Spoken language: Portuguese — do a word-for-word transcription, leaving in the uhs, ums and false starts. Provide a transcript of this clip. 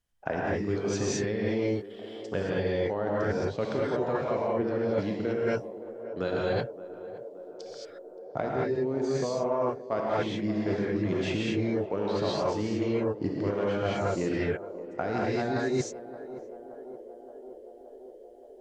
Aí depois você é, corta, só que eu cortava a borda da fibra, né? Aí depois só fatia bonitinho, põe um salzinho e põe na churrasqueira. Aí, aí